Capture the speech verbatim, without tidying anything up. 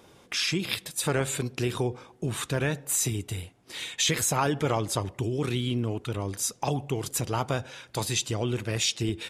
Geschichte zu veröffentlichen auf der C D. Sich selber als Autorin oder als Autor zu erleben, das ist die allerbeste